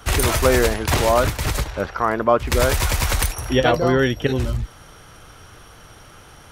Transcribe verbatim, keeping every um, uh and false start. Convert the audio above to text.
Single player and his squad that's crying about you guys. Yeah, we already killed him.